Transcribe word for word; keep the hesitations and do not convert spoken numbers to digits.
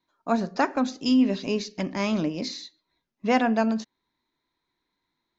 As de takomst ivich is en einleas, wêrom dan it